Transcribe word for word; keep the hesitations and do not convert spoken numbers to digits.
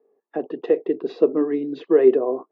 had detected the submarine's radar